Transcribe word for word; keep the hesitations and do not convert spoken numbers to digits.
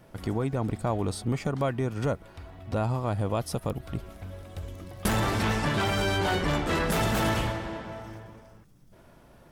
کې وایي د امریکا ولسمشر به ډیر ژر د هغه هیواد سفر وکړي.